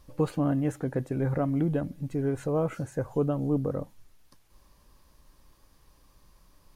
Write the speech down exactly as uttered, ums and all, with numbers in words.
Послано несколько телеграмм людям, интересовавшимся ходом выборов.